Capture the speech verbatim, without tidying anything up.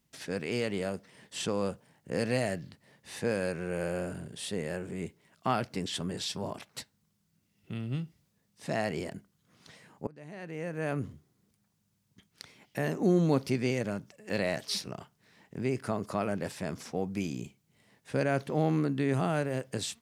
För är jag så rädd för, uh, ser vi, allting som är svart. Mm. Färgen. Och det här är uh, en omotiverad rädsla. Vi kan kalla det för en fobi. För att om du har ett